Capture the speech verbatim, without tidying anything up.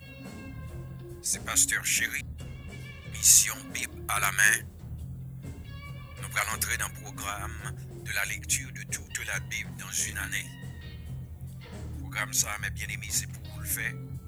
C'est pasteur chéri, mission Bible à la main. Nous allons entrer dans le programme de la lecture de toute la Bible dans une année. Le programme ça, mes bien-aimés, c'est pour vous le faire.